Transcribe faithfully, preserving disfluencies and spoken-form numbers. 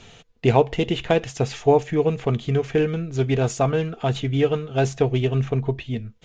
Die Haupttätigkeit ist das Vorführen von Kinofilmen sowie das Sammeln, Archivieren, Restaurieren von Kopien.